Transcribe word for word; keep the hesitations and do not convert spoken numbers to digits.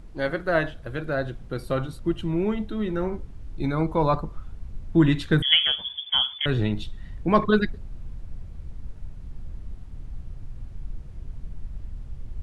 É verdade, é verdade. O pessoal discute muito e não, e não coloca políticas pra gente. Uma coisa